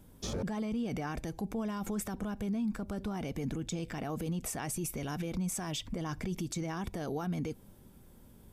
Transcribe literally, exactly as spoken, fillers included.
Galerie de artă Cupola a fost aproape neîncăpătoare pentru cei care au venit să asiste la vernisaj, de la critici de artă, oameni de